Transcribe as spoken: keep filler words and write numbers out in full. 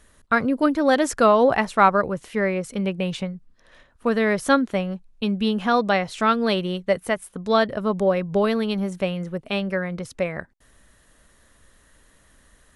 "Aren't you going to let us go?" asked Robert with furious indignation. For there is something in being held by a strong lady that sets the blood of a boy boiling in his veins with anger and despair.